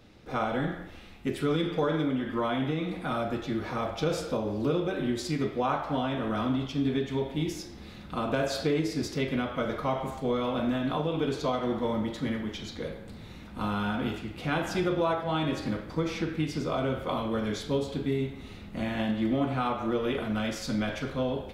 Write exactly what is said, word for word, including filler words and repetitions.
pattern. It's really important that when you're grinding uh, that you have just a little bit, you see the black line around each individual piece. Uh, that space is taken up by the copper foil, and then a little bit of solder will go in between it, which is good. Uh, if you can't see the black line, it's going to push your pieces out of uh, where they're supposed to be, and you won't have really a nice symmetrical